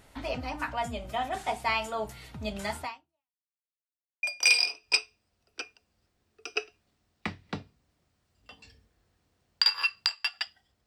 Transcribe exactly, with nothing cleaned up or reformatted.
Thì em thấy mặc lên nhìn nó rất là sang luôn, nhìn nó sáng.